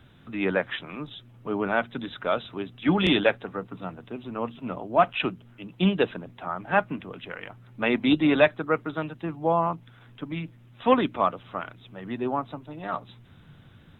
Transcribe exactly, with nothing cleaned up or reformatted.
the elections, we will have to discuss with duly elected representatives in order to know what should, in indefinite time, happen to Algeria. Maybe the elected representative want to be fully part of France. Maybe they want something else.